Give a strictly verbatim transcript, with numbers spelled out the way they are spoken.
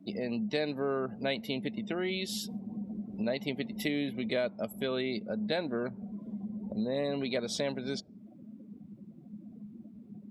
in Denver nineteen fifty-threes. nineteen fifty-twos, we got a Philly, a Denver, and then we got a San Francisco.